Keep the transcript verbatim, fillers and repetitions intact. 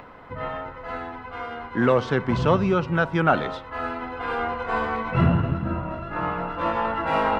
Los episodios nacionales.